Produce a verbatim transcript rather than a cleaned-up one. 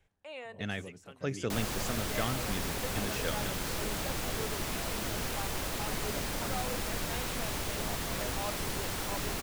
And I've placed a link to some of John's music in the show notes.